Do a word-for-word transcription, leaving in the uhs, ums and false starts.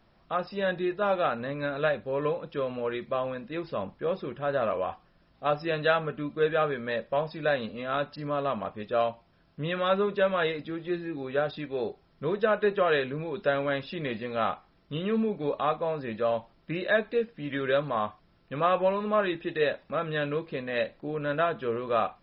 အာဆီယံဒေသကနိုင်ငံအလိုက်ဘောလုံးအကျော်မော်တွေပါဝင်သရုပ်ဆောင်ပြောဆိုထားကြတာပါ။အာဆီယံကြားမတူကွဲပြားပေမဲ့ပေါင်းစည်းလိုက်ရင်အင်အားကြီးမားလာမှာဖြစ်ကြောင်းအမြင့်မားဆုံးကျန်းမာရေးအကျိုးကျေးဇူးကိုရရှိဖို့နိုးကြားတက်ကြွတဲ့လူမှုအတိုင်းအဝိုင်းရှိနေခြင်းကညီညွတ်မှုကိုအားကောင်းစေကြောင်း The Active ဗီဒီယိုထဲမှာမြန်မာဘောလုံးသမားတွေဖြစ်တဲ့မမြတ်နိုးခင်နဲ့ကိုနန္ဒကျော်တို့က